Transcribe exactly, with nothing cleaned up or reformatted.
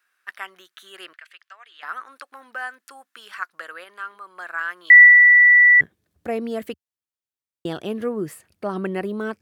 akan dikirim ke Victoria untuk membantu pihak berwenang memerangi. Premier Victoria Andrews telah menerima